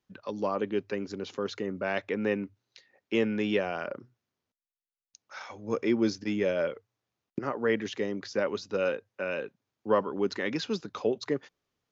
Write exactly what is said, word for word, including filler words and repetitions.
a lot of good things in his first game back. And then in the, uh, well, it was the, uh, not Raiders game, because that was the uh, Robert Woods game. I guess it was the Colts game.